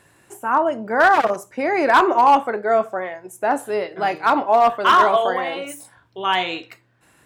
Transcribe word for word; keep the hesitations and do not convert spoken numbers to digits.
Solid girls, period. I'm all for the girlfriends. That's it. Like, I'm all for the I girlfriends. Always, like,